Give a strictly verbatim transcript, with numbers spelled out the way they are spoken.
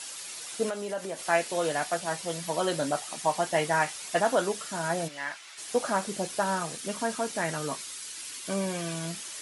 คือมันมีระเบียบตายตัวอยู่แล้วประชาชนเขาก็เลยเหมือนแบบพอเข้าใจได้แต่ถ้าเกิดลูกค้าอย่างเงี้ยลูกค้าคือพระเจ้าไม่ค่อยเข้าใจเราหรอกอืม